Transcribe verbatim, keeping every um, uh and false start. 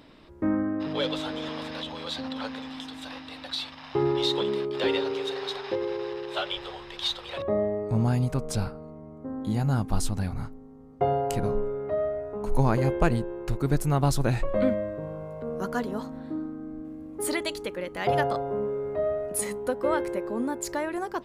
親子さんにんを乗せた乗用車がトラックに激突され転落し、西湖にて遺体で発見されました。さんにんとも溺死とみられ。お前にとっちゃ嫌な場所だよな。けどここはやっぱり特別な場所で。うん、わかるよ。連れてきてくれてありがとう。ずっと怖くてこんな近寄れなかった。